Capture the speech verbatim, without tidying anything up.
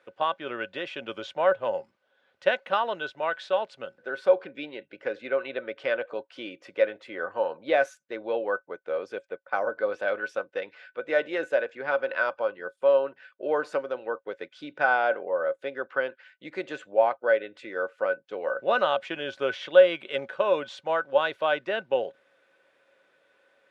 the popular addition to the smart home. Tech columnist Mark Saltzman. They're so convenient because you don't need a mechanical key to get into your home. Yes, they will work with those if the power goes out or something. But the idea is that if you have an app on your phone, or some of them work with a keypad or a fingerprint, you can just walk right into your front door. One option is the Schlage Encode Smart Wi-Fi Deadbolt.